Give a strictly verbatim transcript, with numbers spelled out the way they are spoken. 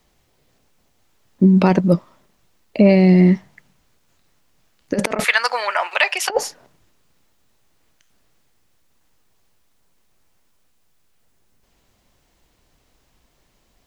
Un bardo. Eh, ¿Te estás refiriendo como un hombre, quizás?